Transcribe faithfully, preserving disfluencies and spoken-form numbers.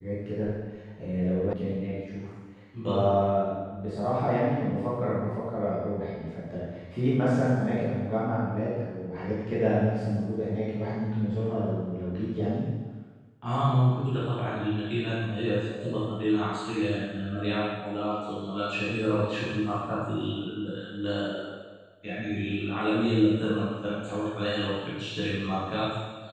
حاجات كده، آه، لو الواحد كان ناوي يشوف. اه. فبصراحة يعني لما بفكر أنا بفكر أروح يعني. فأنت في مثلا أماكن أو مجمع معلومات أو حاجات كده مثلا موجودة هناك الواحد ممكن يزورها لو لو جيت يعني؟ اه موجودة طبعا المدينة، هي تعتبر مدينة عصرية يعني مليانة مولات مولات شهيرة، وتشوف الماركات ال ال يعني العالمية اللي تقدر مثلا تعرف عليها لو تحب تشتري من ماركات.